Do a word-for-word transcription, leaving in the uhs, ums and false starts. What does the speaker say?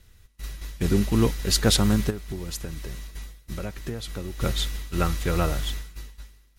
Pedúnculo escasamente pubescente. Brácteas caducas, lanceoladas.